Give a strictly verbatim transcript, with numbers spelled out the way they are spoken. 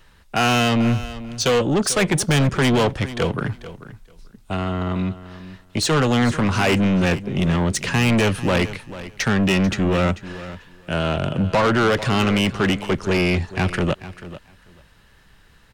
Um, so it looks like it's been pretty well picked over. Um, you sort of learn from Haydn that, you know, it's kind of like turned into a, a barter economy pretty quickly after the